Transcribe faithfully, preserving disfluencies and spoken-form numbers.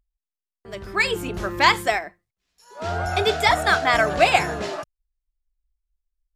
The crazy professor. And it does not matter where.